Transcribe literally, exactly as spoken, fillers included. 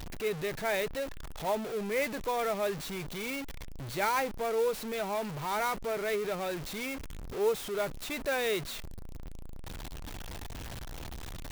के देखैत हम उम्मीद कऽ रहल छी कि जाहि पड़ोसमे हम भाड़ा पर रहि रहल छी ओ सुरक्षित अछि।